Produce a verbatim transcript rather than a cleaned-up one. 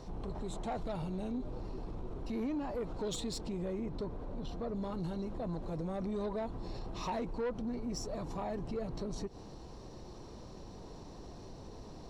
प्रतिष्ठा का हनन की ही ना एक कोशिश की गई तो उस पर मानहानि का मुकदमा भी होगा। हाई कोर्ट में इस एफ आई आर की अथॉरिटी